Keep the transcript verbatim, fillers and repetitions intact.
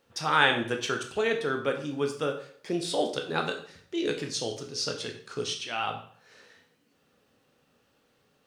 time the church planter, but he was the consultant. Now, that being a consultant is such a cush job.